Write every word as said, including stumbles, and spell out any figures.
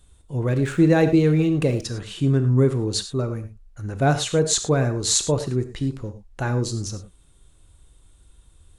Already through the Iberian Gate a human river was flowing, and the vast red square was spotted with people, thousands of them.